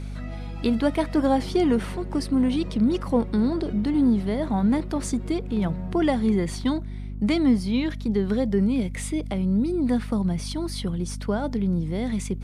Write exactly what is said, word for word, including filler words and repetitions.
Il doit cartographier le fond cosmologique micro-ondes de l'univers en intensité et en polarisation, des mesures qui devraient donner accès à une mine d'informations sur l'histoire de l'univers et ses